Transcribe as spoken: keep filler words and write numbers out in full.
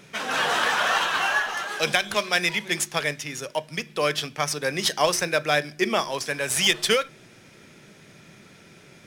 Und dann kommt meine Lieblingsparenthese. Ob mit deutschem Pass oder nicht, Ausländer bleiben immer Ausländer. Siehe Türken.